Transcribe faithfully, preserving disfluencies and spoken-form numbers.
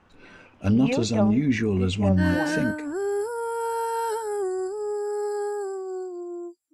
and not you as unusual as one might think.